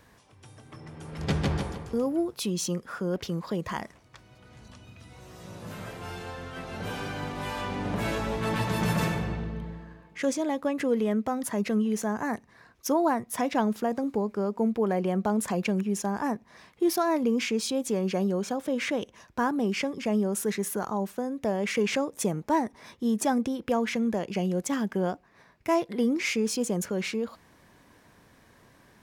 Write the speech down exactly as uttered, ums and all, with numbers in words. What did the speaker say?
俄乌举行和平会谈。首先来关注联邦财政预算案。昨晚，财长弗莱登伯格公布了联邦财政预算案。预算案临时削减燃油消费税，把每升燃油四十四澳分的税收减半，以降低飙升的燃油价格。该临时削减措施